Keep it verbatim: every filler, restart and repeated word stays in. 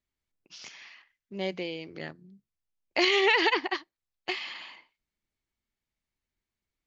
Ne diyeyim ya?